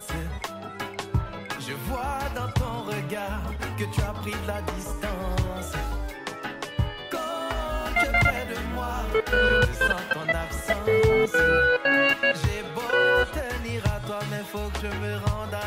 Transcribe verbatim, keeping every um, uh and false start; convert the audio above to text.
Je vois dans ton regard que tu as pris de la distance. Quand tu es près de moi, je ressens ton absence. J'ai beau tenir à toi, mais faut que je me rende à